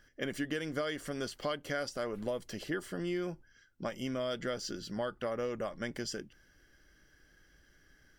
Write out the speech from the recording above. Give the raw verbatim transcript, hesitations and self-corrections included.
And if you're getting value from this podcast, I would love to hear from you. My email address is mark dot o dot menkes at